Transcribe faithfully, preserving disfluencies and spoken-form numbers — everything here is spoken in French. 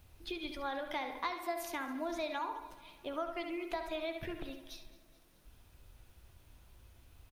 L'étude du droit local alsacien-mosellan est reconnue d'intérêt public.